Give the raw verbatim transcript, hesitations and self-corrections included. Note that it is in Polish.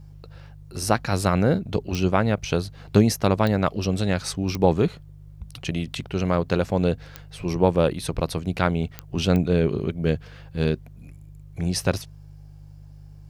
zakazany do używania przez, do instalowania na urządzeniach służbowych, czyli ci, którzy mają telefony służbowe i są pracownikami urzędu, jakby ministerstw